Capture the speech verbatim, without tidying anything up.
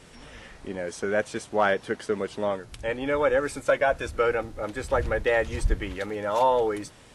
You know, so that's just why it took so much longer. And you know what? Ever since I got this boat, I'm, I'm just like my dad used to be. I mean, I always